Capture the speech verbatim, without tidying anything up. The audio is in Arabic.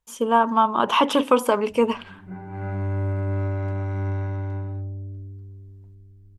بس لا، ما ما اتحدش الفرصة قبل كده.